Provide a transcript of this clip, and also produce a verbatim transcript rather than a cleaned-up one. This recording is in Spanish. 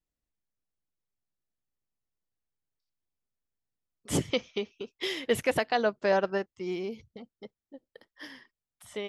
Sí, es que saca lo peor de ti.